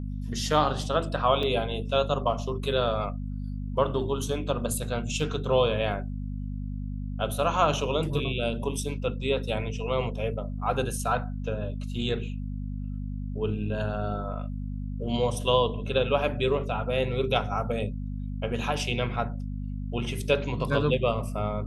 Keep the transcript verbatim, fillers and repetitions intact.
بالشهر اشتغلت حوالي يعني تلات أربع شهور كده، برضه كول سنتر، بس كان في شركة راية يعني. بصراحة شغلانة الكول سنتر ديت يعني شغلانة متعبة، عدد الساعات آه، كتير، وال آه، ومواصلات وكده، الواحد بيروح تعبان ويرجع تعبان، ما بيلحقش ينام حتى، والشفتات ده ده متقلبة.